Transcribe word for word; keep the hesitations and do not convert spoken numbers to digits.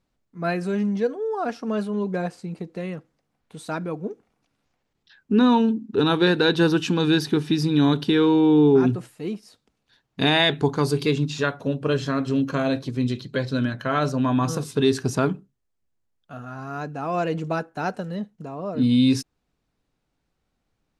Mas hoje em dia eu não acho mais um lugar assim que tenha. Tu sabe algum? Não, eu, na verdade, as últimas vezes que eu fiz nhoque, Ah, eu. tu fez? É, por causa que a gente já compra já de um cara que vende aqui perto da minha casa uma massa Ah, fresca, sabe? Ah, da hora. É de batata, né? Da hora. Isso.